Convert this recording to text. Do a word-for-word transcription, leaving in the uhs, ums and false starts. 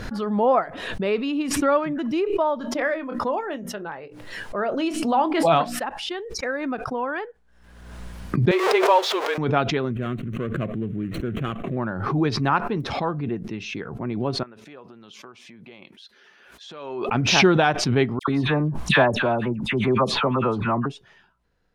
or more. Maybe he's throwing the deep ball to Terry McLaurin tonight, or at least longest well, reception, Terry McLaurin. They, they've also been without Jalen Johnson for a couple of weeks, their top corner, who has not been targeted this year when he was on the field in those first few games. So I'm sure that's a big reason that uh, they, they gave up some of those numbers.